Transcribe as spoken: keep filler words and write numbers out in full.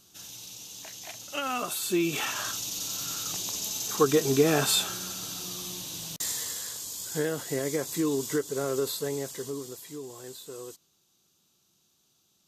Uh, let's see if we're getting gas. Well, yeah, I got fuel dripping out of this thing after moving the fuel line, so